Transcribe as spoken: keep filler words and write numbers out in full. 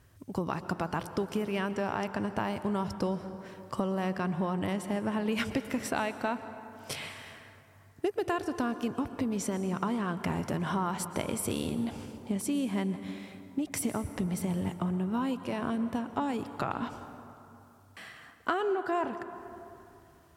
kun vaikkapa tarttuu kirjaan työaikana tai unohtuu kollegan huoneeseen vähän liian pitkäksi aikaa. Nyt me tartutaankin oppimisen ja ajankäytön haasteisiin ja siihen, miksi oppimiselle on vaikea antaa aikaa. Annu Kark...